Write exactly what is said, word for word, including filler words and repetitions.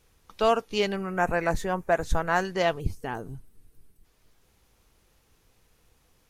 Los dos tienen una relación personal de amistad.